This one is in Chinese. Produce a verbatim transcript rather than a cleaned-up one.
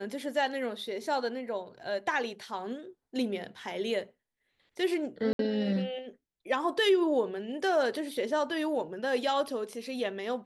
嗯，就是在那种学校的那种呃大礼堂里面排练，就是嗯，然后对于我们的就是学校对于我们的要求其实也没有